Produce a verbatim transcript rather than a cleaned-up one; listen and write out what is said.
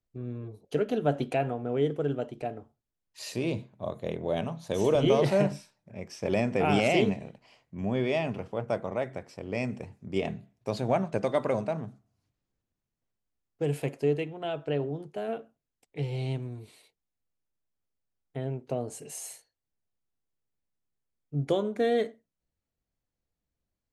Mm, creo que el Vaticano, me voy a ir por el Vaticano. Sí, ok, bueno, seguro Sí, entonces. Excelente, ah, sí. bien, muy bien, respuesta correcta, excelente, bien. Entonces, bueno, te toca preguntarme. Perfecto, yo tengo una pregunta. Em, entonces, ¿dónde